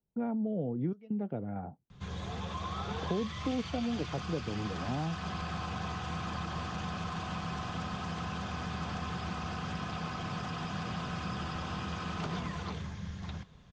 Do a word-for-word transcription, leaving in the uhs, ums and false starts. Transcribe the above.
がもう有限だから、行動したものが勝ちだと思うんだよな。